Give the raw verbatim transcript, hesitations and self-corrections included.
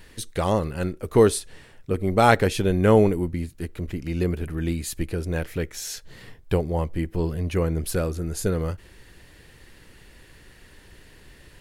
It's gone. And of course, looking back, I should have known it would be a completely limited release because Netflix don't want people enjoying themselves in the cinema.